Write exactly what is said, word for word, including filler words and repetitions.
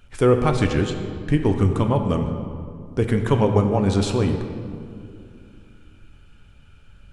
If there are passages, people can come up them. They can come up when one is asleep.